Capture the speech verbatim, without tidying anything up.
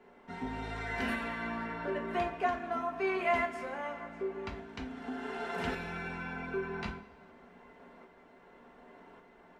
I think I know the answer.